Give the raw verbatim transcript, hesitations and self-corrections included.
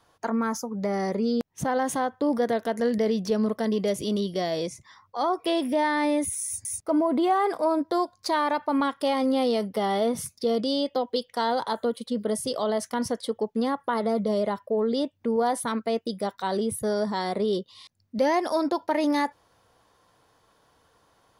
termasuk dari salah satu gatal-gatal dari jamur Candidase ini guys. Oke guys, kemudian untuk cara pemakaiannya ya guys, jadi topikal atau cuci bersih oleskan secukupnya pada daerah kulit dua sampai tiga kali sehari. Dan untuk peringatan